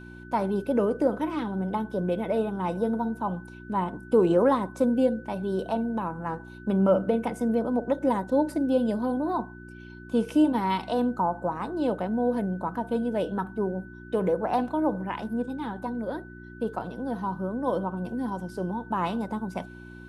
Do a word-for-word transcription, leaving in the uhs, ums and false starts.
Tại vì cái đối tượng khách hàng mà mình đang kiểm đến ở đây là dân văn phòng và chủ yếu là sinh viên. Tại vì em bảo là mình mở bên cạnh sinh viên với mục đích là thu hút sinh viên nhiều hơn đúng không? Thì khi mà em có quá nhiều cái mô hình quán cà phê như vậy, mặc dù chỗ để của em có rộng rãi như thế nào chăng nữa, thì có những người họ hướng nội hoặc là những người họ thật sự muốn học bài, người ta cũng sẽ